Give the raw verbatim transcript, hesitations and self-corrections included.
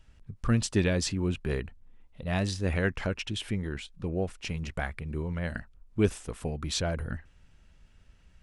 The prince did as he was bid, and as the hare touched his fingers, the wolf changed back into a mare, with the foal beside her.